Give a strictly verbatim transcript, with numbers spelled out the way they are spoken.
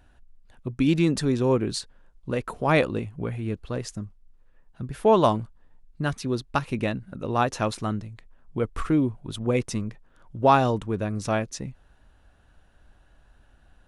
obedient to his orders, lay quietly where he had placed them, and before long Natty was back again at the lighthouse landing, where Prue was waiting, wild with anxiety.